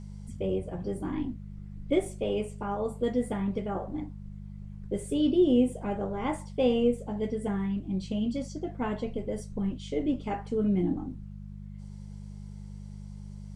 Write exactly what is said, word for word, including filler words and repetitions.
phase of design. This phase follows the design development. The C Ds are the last phase of the design, and changes to the project at this point should be kept to a minimum.